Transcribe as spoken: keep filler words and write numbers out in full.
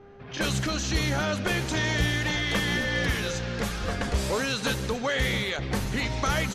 Just cause she has big titties, or is it the way he bites?